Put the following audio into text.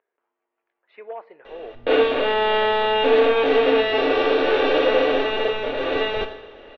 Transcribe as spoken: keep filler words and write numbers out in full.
She was in home.